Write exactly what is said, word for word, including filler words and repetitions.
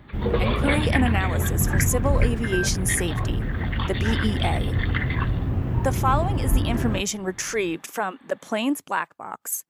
Inquiry and Analysis for Civil Aviation Safety, the B E A. The following is the information retrieved from the Planes Black Box,